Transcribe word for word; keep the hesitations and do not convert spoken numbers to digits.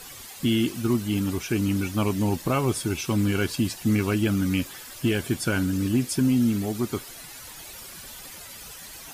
и другие нарушения международного права, совершенные российскими военными и официальными лицами, не могут